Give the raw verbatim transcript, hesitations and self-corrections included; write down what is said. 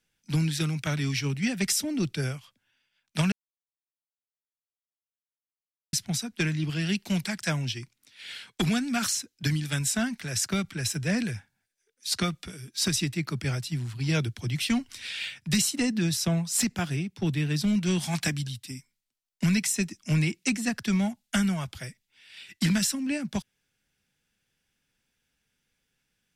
dont nous allons parler aujourd'hui avec son auteur, dans le responsable de la librairie Contact à Angers. Au mois de mars deux mille vingt-cinq, la SCOP, la SADEL, SCOP, Société Coopérative Ouvrière de Production, décidait de s'en séparer pour des raisons de rentabilité. On, excède, on est exactement un an après. Il m'a semblé important